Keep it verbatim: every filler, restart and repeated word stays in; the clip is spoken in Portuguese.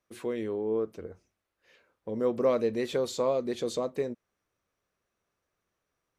foi outra. Ô meu brother, deixa eu só, deixa eu só atender.